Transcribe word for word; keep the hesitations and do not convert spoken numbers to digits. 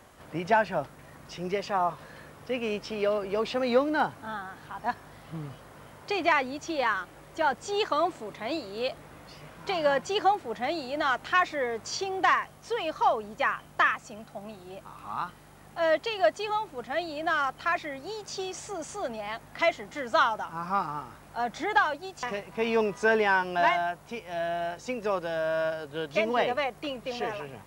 李教授，请介绍这个仪器有有什么用呢？啊，好的。嗯，这架仪器啊叫基衡俯尘仪。这个基衡俯尘仪呢，它是清代最后一架大型铜仪。啊。呃，这个基衡俯尘仪呢，它是一七四四年开始制造的。啊哈。呃，直到一七。可可以用测量呃体呃星座的的定位。天体的位定定位了。是是是。